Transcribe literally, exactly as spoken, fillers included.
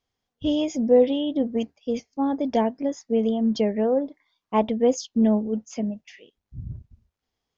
He is buried with his father Douglas William Jerrold at West Norwood Cemetery.